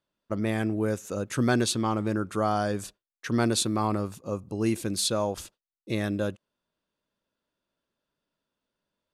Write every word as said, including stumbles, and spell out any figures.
a man with a tremendous amount of inner drive, tremendous amount of, of belief in self, and uh,